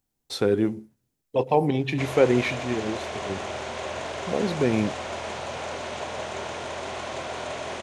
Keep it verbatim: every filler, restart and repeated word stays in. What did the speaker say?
Série totalmente diferente de Yellowstone. Mas bem,